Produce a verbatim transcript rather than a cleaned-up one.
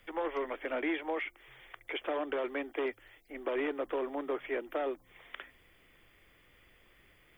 los nacionalismos que estaban realmente invadiendo a todo el mundo occidental.